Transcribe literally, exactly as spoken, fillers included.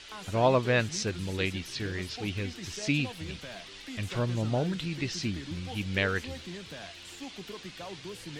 At all events, said Milady seriously, he has deceived me, and from the moment he deceived me, he merited it.